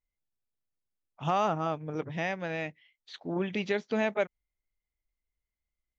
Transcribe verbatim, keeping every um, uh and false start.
हाँ हाँ, मतलब है, मैंने स्कूल टीचर्स तो हैं पर